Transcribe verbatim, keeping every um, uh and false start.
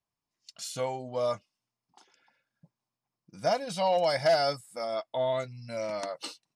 So, uh, that is all I have uh, on uh,